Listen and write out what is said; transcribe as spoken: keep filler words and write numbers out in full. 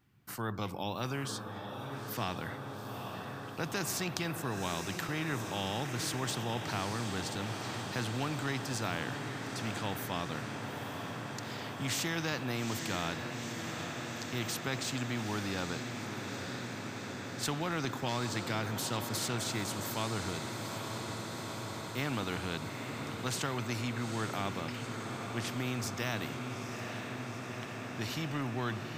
for above all others, Father. Let that sink in for a while. The creator of all, the source of all power and wisdom, has one great desire, to be called Father. You share that name with God. He expects you to be worthy of it. So what are the qualities that God himself associates with fatherhood and motherhood? Let's start with the Hebrew word Abba, which means daddy. The Hebrew word